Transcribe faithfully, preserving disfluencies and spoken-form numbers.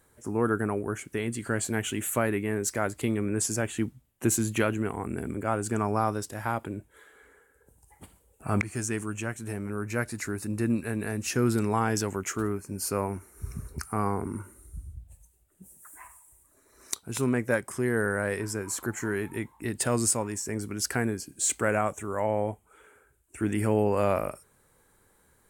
the Lord are going to worship the Antichrist and actually fight against God's kingdom. And this is actually, this is judgment on them. And God is going to allow this to happen um, because they've rejected him and rejected truth and didn't, and, and chosen lies over truth. And so, um, I just want to make that clear, right, is that scripture, it, it, it tells us all these things, but it's kind of spread out through all, through the whole, uh,